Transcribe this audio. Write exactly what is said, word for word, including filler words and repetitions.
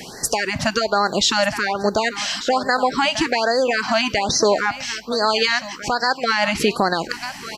در ابتدا به آن اشاره فرمودند راهنماهایی که برای رهایی در صعب میآیند فقط معرفی کنند.